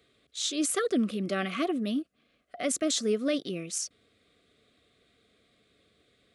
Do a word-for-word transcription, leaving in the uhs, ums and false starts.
She seldom came down ahead of me, especially of late years.